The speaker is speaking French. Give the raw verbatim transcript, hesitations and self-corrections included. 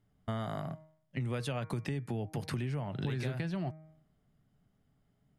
un, une voiture à côté pour, pour tous les jours. Pour les, les gars, occasions.